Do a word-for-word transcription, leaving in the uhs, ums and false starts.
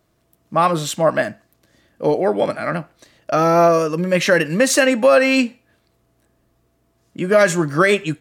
Mom is a smart man. Or, or woman, I don't know. Uh, let me make sure I didn't miss anybody. You guys were great. You